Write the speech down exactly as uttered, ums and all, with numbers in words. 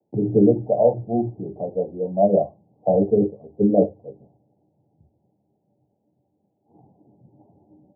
ist der letzte Aufruf für Passagier Meier. Halte es auf dem Lautsprecher.